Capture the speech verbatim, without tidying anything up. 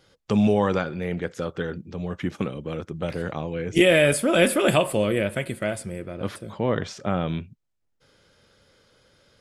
the more that name gets out there, the more people know about it, the better always. Yeah, it's really, it's really helpful. Yeah. Thank you for asking me about it. Of too. course. Um,